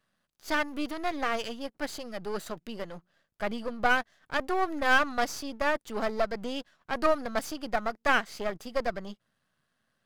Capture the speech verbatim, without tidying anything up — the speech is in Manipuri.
ꯆꯥꯟꯕꯤꯗꯨꯅ ꯂꯥꯏ ꯑꯌꯦꯛꯄꯁꯤꯡ ꯑꯗꯨ ꯁꯣꯛꯄꯤꯒꯅꯨ! ꯀꯔꯤꯒꯨꯝꯕ ꯑꯗꯣꯝꯅ ꯃꯁꯤꯗ ꯆꯨꯍꯜꯂꯕꯗꯤ, ꯑꯗꯣꯝꯅ ꯃꯁꯤꯒꯤꯗꯃꯛꯇ ꯁꯦꯜ ꯊꯤꯒꯗꯕꯅꯤ꯫